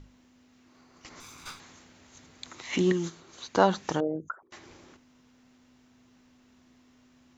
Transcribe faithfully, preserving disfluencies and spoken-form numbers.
фильм стартрек